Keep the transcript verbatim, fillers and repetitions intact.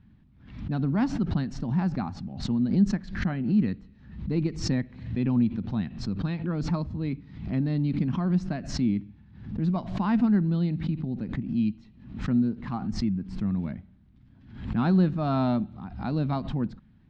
Now the rest of the plant still has gossypol, so when the insects try and eat it, they get sick, they don't eat the plant. So the plant grows healthily, and then you can harvest that seed. There's about five hundred million people that could eat from the cotton seed that's thrown away. Now I live, uh, I live out towards